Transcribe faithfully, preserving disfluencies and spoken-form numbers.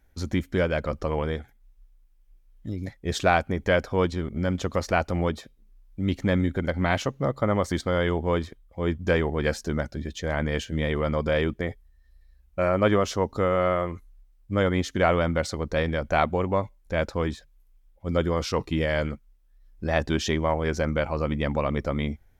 pozitív példákat tanulni. Igen. És látni, tehát, hogy nem csak azt látom, hogy mik nem működnek másoknak, hanem azt is nagyon jó, hogy, hogy de jó, hogy ezt ő meg tudja csinálni, és hogy milyen jó lenne oda eljutni. Uh, nagyon sok, uh, nagyon inspiráló ember szokott eljönni a táborba, tehát, hogy, hogy nagyon sok ilyen lehetőség van, hogy az ember hazavigyen valamit, ami,